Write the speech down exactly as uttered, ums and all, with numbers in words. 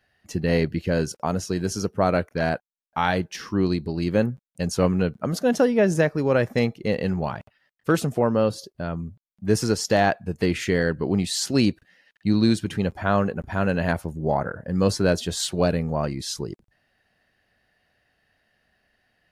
today, because honestly, this is a product that I truly believe in. And so I'm going to, I'm just going to tell you guys exactly what I think and, and why. First and foremost, um, this is a stat that they shared, but when you sleep, you lose between a pound and a pound and a half of water. And most of that's just sweating while you sleep.